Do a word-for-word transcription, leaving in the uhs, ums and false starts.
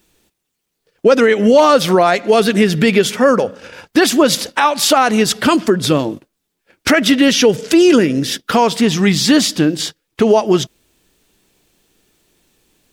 Whether it was right wasn't his biggest hurdle. This was outside his comfort zone. Prejudicial feelings caused his resistance to what was